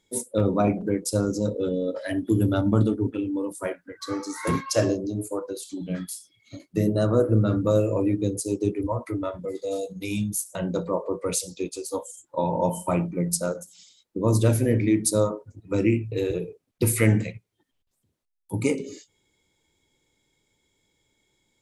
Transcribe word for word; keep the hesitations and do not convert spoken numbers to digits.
uh, white blood cells uh, and to remember the total number of white blood cells is very challenging for the students. They never remember, or you can say they do not remember the names and the proper percentages of, of white blood cells, because definitely it's a very uh, different thing. Okay.